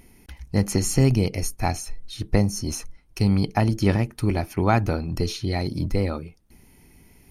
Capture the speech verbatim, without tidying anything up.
Necesege estas, ŝi pensis, ke mi alidirektu la fluadon de ŝiaj ideoj.